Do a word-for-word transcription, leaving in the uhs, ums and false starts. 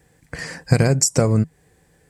Redz tavu